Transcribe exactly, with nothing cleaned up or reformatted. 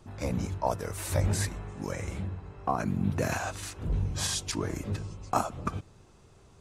any other fancy way. I'm deaf. Straight up.